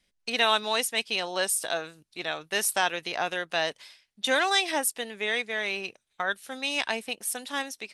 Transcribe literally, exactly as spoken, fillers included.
you know, I'm always making a list of, you know, this, that, or the other, but journaling has been very, very hard for me. I think sometimes because